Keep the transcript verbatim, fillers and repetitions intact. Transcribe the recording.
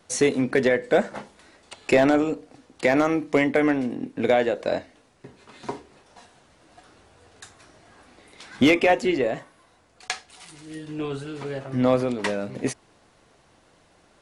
से inkjet canal Canon printer में लगाया जाता है। ये क्या चीज है? नोजल वगैरह नोजल वगैरह इस